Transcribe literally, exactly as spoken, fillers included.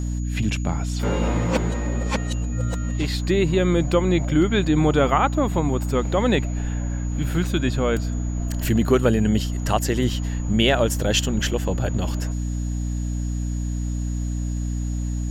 Viel Spaß. Ich stehe hier mit Dominik Glöbel, dem Moderator von Woodstock. Dominik, wie fühlst du dich heute? Ich fühle mich gut, weil ich nämlich tatsächlich mehr als drei Stunden geschlafen habe heute Nacht.